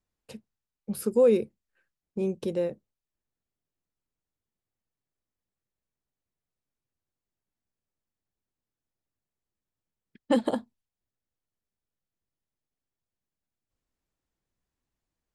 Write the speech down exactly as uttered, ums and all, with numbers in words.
結構すごい人気で。